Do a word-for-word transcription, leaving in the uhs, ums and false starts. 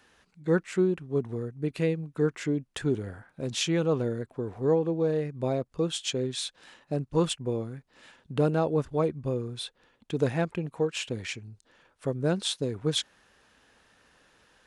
Gertrude Woodward became Gertrude Tudor, and she and Alaric were whirled away by a post-chaise and post-boy, done out with white bows, to the Hampton Court station. From thence they whisked